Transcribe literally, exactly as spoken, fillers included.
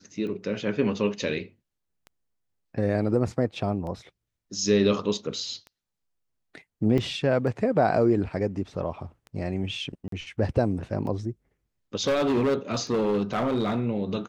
كتير وبتاع مش عارف ايه، ما اتفرجتش عليه. آه، انا ده ما سمعتش عنه اصلا. ازاي ده واخد اوسكارز؟ مش بتابع قوي الحاجات دي بصراحة، يعني مش مش بهتم، فاهم قصدي. بس هو قعدوا يقولوا اصله اتعمل عنه ضجة